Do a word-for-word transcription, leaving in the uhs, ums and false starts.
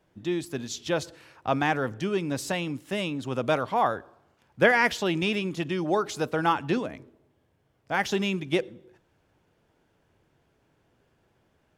that it's just a matter of doing the same things with a better heart. They're actually needing to do works that they're not doing. They're actually needing to get